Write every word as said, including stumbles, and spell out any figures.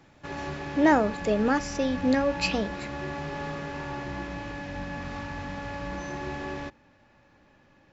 No, they must see no change.